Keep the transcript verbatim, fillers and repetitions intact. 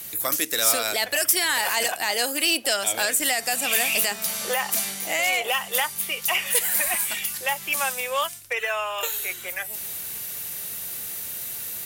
Juanpi te la va a... La próxima, a, lo, a los gritos. A ver, a ver si le alcanza por ahí. Está. La, eh. sí, la, la, sí. Lástima mi voz, pero que, que no es...